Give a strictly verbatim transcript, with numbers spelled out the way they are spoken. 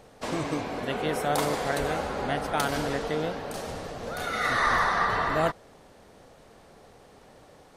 देखिए सर लोग खड़े हुए मैच का आनंद लेते हुए। बहुत